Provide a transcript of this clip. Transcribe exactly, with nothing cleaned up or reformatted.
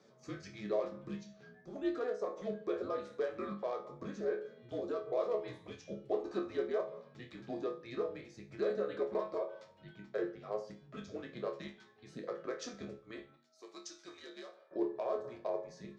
फिट्जगी राज bridge Pune का यह साथियों पहला स्पैंड्रेल आर्क ब्रिज है। दो हज़ार बारह में इस ब्रिज को बंद कर दिया गया, लेकिन दो हज़ार तेरह में इसे गिराए जाने का प्लान था, लेकिन ऐतिहासिक ब्रिज होने के नाते इसे अट्रैक्शन के रूप में संरक्षित कर लिया गया और आज भी आप इसे